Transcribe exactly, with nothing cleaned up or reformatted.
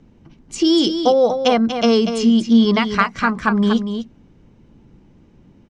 T O M A T E นะคะคำคำนี้